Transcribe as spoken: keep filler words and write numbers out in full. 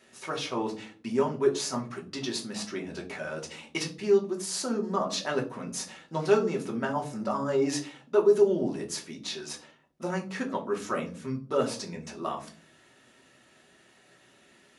threshold beyond which some prodigious mystery had occurred, it appealed with so much eloquence, not only of the mouth and eyes, but with all its features, that I could not refrain from bursting into laughter.